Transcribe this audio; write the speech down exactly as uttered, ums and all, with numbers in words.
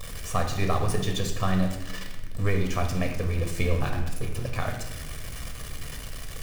decide to do that? Was it to just kind of really try to make the reader feel that empathy for the character?